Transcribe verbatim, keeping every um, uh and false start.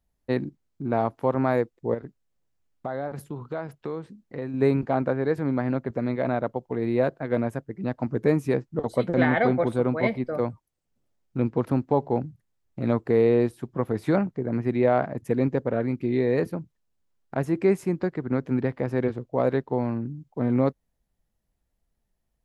el- la forma de poder pagar sus gastos. Él le encanta hacer eso. Me imagino que también ganará popularidad a ganar esas pequeñas competencias, lo cual Sí, también lo puede claro, por impulsar un supuesto. poquito, lo impulsa un poco en lo que es su profesión, que también sería excelente para alguien que vive de eso. Así que siento que primero tendrías que hacer eso, cuadre con, con el nuevo